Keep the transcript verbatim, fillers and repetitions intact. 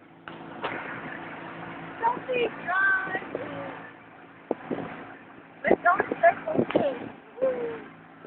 Don't be dry. But don't circle too.